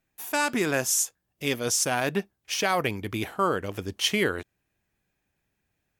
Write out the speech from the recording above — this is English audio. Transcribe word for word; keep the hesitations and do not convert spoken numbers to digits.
"Fabulous," Ava said, shouting to be heard over the cheers.